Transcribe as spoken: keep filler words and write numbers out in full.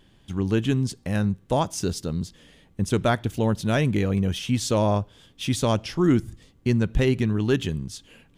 religions and thought systems. And so back to Florence Nightingale, you know, she saw she saw truth in the pagan religions.